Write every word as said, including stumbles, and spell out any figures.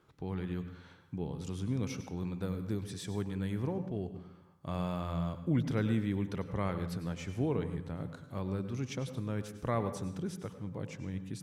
поглядів. Бо зрозуміло, що коли ми дивимося сьогодні на Європу, ультраліві, ультраправі – це наші вороги, так? Але дуже часто навіть в правоцентристах ми бачимо якісь